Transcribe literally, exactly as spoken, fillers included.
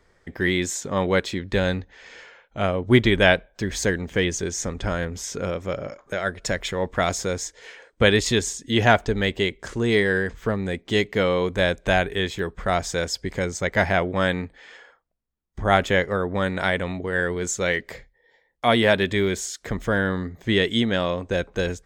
agrees on what you've done. Uh, we do that through certain phases sometimes of uh, the architectural process, but it's just, you have to make it clear from the get-go that that is your process, because like I had one project or one item where it was like, all you had to do is confirm via email that the